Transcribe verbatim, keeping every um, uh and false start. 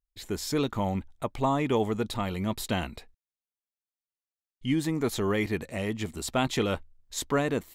the silicone applied over the tiling upstand. Using the serrated edge of the spatula, spread a